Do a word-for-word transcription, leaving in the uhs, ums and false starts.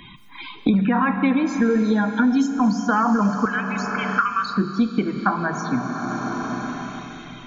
Il caractérise le lien indispensable entre l'industrie pharmaceutique et les pharmaciens.